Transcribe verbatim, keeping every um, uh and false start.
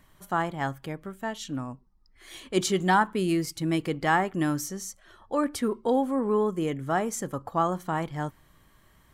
qualified healthcare professional. It should not be used to make a diagnosis or to overrule the advice of a qualified health